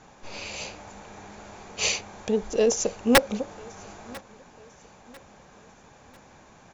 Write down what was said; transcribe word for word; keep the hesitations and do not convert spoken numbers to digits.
принцесса нелла